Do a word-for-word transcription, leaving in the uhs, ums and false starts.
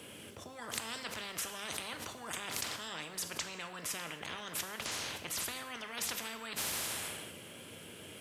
Poor on the peninsula and poor at times between Owen Sound and Allenford. It's fair on the rest of Highway